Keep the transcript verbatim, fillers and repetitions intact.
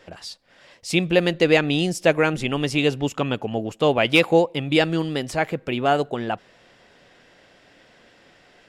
Simplemente ve a mi Instagram, si no me sigues, búscame como Gustavo Vallejo, envíame un mensaje privado con la